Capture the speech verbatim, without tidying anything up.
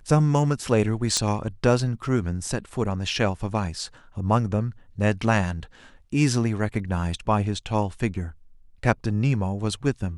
Some moments later we saw a dozen crewmen set foot on the shelf of ice, among them Ned Land, easily recognized by his tall figure. Captain Nemo was with them,